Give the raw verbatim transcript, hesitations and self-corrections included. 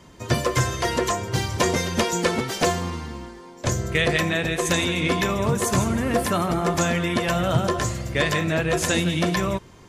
कह नरसइयो सुन सांवलिया, कह नरसइयो।